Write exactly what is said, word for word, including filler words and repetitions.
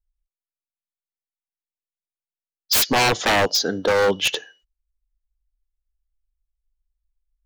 Small faults indulged.